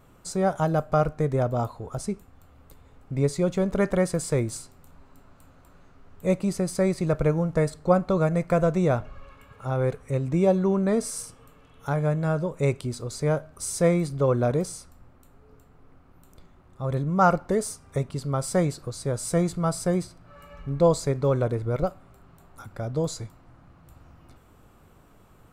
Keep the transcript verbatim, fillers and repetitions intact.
o sea, a la parte de abajo, así. dieciocho entre tres es seis. X es seis y la pregunta es, ¿cuánto gané cada día? A ver, el día lunes ha ganado X, o sea, seis dólares. Ahora el martes, X más seis, o sea, seis más seis, doce dólares, ¿verdad? Acá doce.